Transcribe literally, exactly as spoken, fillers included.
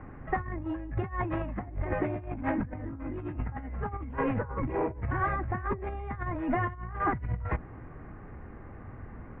क्या ये हरकतें हैं जरूरी हंसोगे हाँ सामने आएगा।